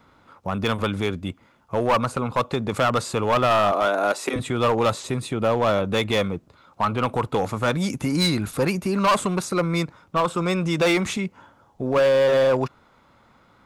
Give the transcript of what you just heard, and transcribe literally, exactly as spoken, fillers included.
وعندنا فالفيردي. هو مثلا خط الدفاع بس الولا اسينسيو ده ولا اسينسيو ده ده جامد، وعندنا كورتوا. ففريق تقيل فريق تقيل ناقصهم بس لمين ناقصه مندي ده يمشي و